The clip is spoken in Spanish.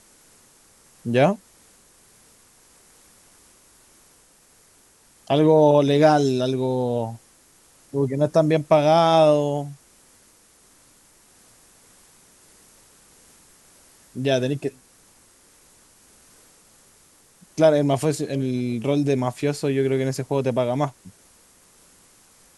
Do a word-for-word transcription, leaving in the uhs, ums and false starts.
¿Ya? Algo legal, algo, algo que no es tan bien pagado. Ya, tenéis que. Claro, el mafioso, el rol de mafioso, yo creo que en ese juego te paga más.